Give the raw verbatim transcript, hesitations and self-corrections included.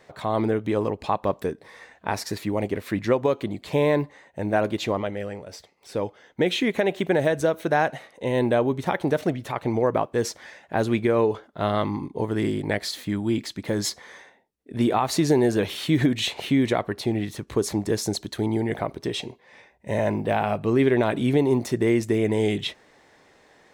dot com, and there would be a little pop-up that asks if you want to get a free drill book, and you can, and that'll get you on my mailing list. So make sure you're kind of keeping a heads up for that. And uh, we'll be talking, definitely be talking more about this as we go um, over the next few weeks, because the off season is a huge, huge opportunity to put some distance between you and your competition. And uh, believe it or not, even in today's day and age,